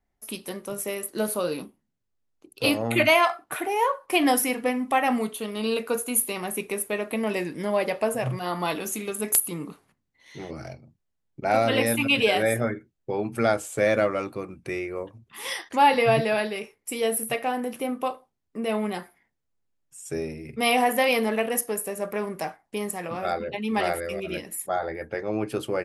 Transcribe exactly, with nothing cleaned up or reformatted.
Quito, entonces los odio. Y Oh, creo, creo que no sirven para mucho en el ecosistema, así que espero que no les no vaya a pasar nada malo si los extingo. bueno. ¿Tú Nada, cuál Daniela, te extinguirías? dejo. Fue un placer hablar contigo. Vale, vale, vale. Si ya se está acabando el tiempo, de una. Sí, Me dejas debiendo la respuesta a esa pregunta. Piénsalo, a ver, ¿qué vale, animal vale, vale, extinguirías? vale, que tengo mucho sueño.